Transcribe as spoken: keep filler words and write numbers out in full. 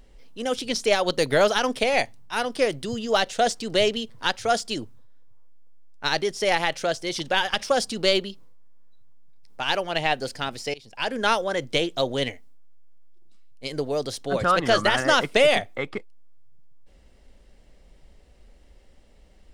You know she can stay out with the girls. I don't care. I don't care. Do you? I trust you, baby. I trust you. I did say I had trust issues, but I, I trust you, baby. But I don't want to have those conversations. I do not want to date a winner in the world of sports because you, that's man, not it, fair. It, it, it,